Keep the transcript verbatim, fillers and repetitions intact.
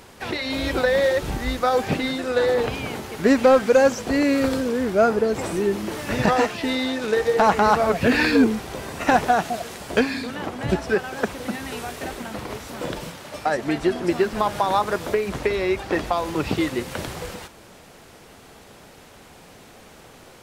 Chile, viva o Chile! Viva Brasil, viva Brasil! Viva o Chile, viva o Chile! Una, una de las palabras que tienen en el barco era francesa. Ai, me diz, me diz uma palavra bem feia aí que vocês falam no Chile.